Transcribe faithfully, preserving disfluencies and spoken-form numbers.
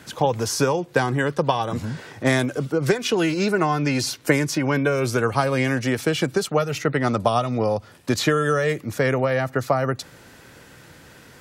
It's called the sill down here at the bottom. Mm-hmm. And eventually, even on these fancy windows that are highly energy efficient, this weather stripping on the bottom will deteriorate and fade away after five or ten.